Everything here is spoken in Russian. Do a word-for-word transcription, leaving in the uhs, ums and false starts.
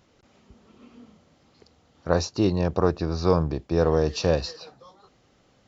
растения против зомби первая часть